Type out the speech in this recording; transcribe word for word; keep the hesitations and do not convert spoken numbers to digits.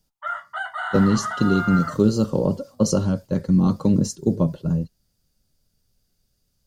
Der nächstgelegene größere Ort außerhalb der Gemarkung ist Oberblay.